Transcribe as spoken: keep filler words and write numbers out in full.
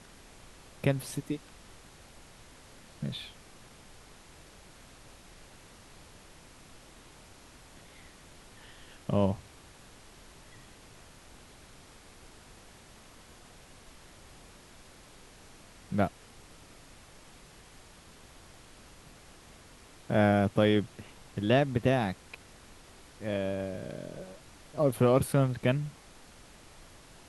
كان في السيتي. ماشي. اه لا. آه طيب، اللاعب بتاعك آه أو في الارسنال كان.